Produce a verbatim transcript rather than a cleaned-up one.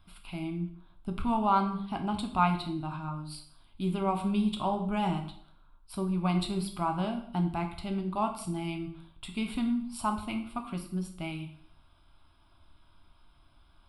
came, the poor one had not a bite in the house, either of meat or bread, so he went to his brother and begged him in God's name to give him something for Christmas Day.